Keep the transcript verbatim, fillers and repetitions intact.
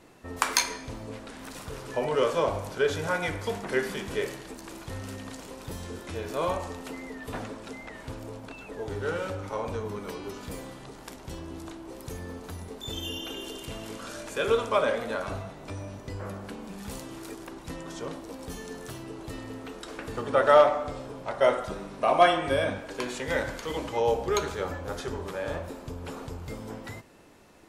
버무려서 드레싱 향이 푹 될 수 있게 이렇게 해서 닭고기를 가운데 부분에 올려주세요. 샐러드 바네 그냥. 그죠? 여기다가 아까 남아있는 드레싱을 조금 더 뿌려주세요. 야채 부분에.